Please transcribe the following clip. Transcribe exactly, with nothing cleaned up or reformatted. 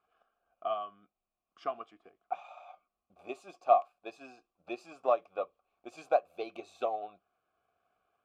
Um, Sean, what's your take? This is tough. This is this is like the this is that Vegas zone